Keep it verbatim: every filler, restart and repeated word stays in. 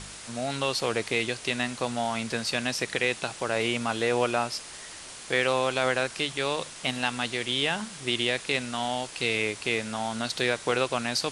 mundo, sobre que ellos tienen como intenciones secretas por ahí, malévolas, pero la verdad que yo en la mayoría diría que no, que, que no, no estoy de acuerdo con eso,